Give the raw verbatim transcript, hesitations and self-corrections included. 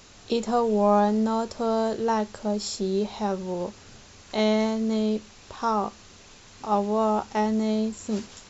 It was not like she had any power over anything.